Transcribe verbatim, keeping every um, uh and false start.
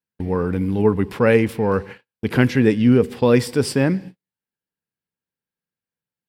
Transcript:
your word. And Lord, we pray for the country that you have placed us in.